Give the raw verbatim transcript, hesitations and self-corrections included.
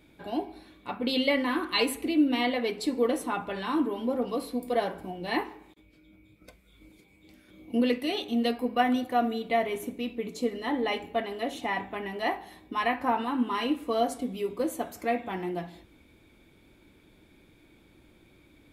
இருக்கும். அப்படி இல்லைன்னா ஐஸ்கிரீம் மேலே வச்சு கூட சாப்பிட்லாம். ரொம்ப ரொம்ப சூப்பராக இருக்குங்க. உங்களுக்கு இந்த குபானிகா மீட்டா ரெசிபி பிடிச்சிருந்தா லைக் பண்ணுங்கள், ஷேர் பண்ணுங்கள். மறக்காமல் மை ஃபர்ஸ்ட் வியூக்கு சப்ஸ்கிரைப் பண்ணுங்கள்.